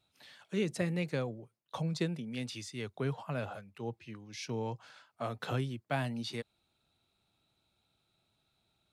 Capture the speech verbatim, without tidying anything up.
而且在那个空间里面，其实也规划了很多，比如说，呃，可以办一些